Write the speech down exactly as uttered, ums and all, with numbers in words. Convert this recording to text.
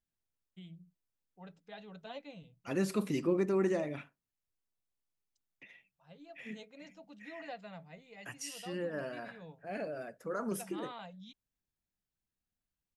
हम्म। उड़ प्याज उड़ता है कहीं? अरे उसको फेंकोगे तो उड़ जाएगा। भाई अब फेंकने से तो कुछ भी उड़ जाता है ना भाई, ऐसी चीज बताओ जो उड़ती अच्छा, नहीं हो। आ, थोड़ा मतलब मुश्किल है। हाँ ये